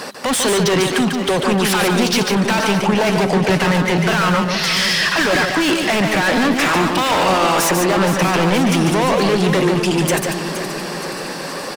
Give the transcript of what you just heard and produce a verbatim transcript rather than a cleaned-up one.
Posso leggere tutto, quindi fare dieci puntate in cui leggo completamente il brano? Allora, qui entra in campo, se vogliamo entrare nel vivo, le libere utilizzazioni.